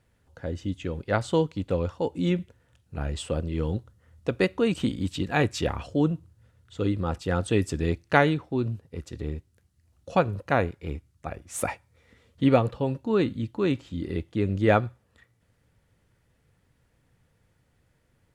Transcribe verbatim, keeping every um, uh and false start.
开始将耶稣基督的福音来宣扬。特别过去伊真爱食薰，所以嘛成做一个解薰的一个劝解的大赛。希望通过伊过去的经验，